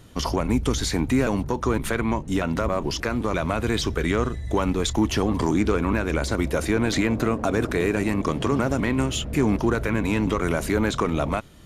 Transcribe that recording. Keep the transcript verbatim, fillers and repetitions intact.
Juanito se sentía un poco enfermo y andaba buscando a la Madre Superior, cuando escuchó un ruido en una de las habitaciones y entró a ver qué era y encontró nada menos que un cura teniendo relaciones con la Madre